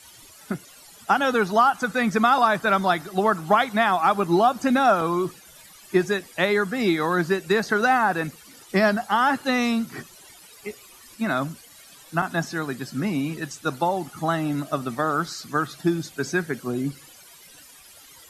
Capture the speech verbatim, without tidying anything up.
I know there's lots of things in my life that I'm like, Lord, right now, I would love to know, is it A or B, or is it this or that? And and I think, it, you know, not necessarily just me, it's the bold claim of the verse, verse two specifically.